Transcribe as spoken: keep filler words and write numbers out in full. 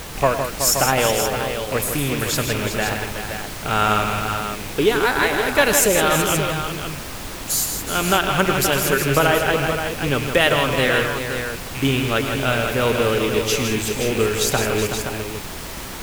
park style or theme or something like that. Um, but yeah, I, I, I gotta say, I'm, I'm, I'm not one hundred percent certain, but I, I, you know, bet on there being like uh, availability to choose older style looks.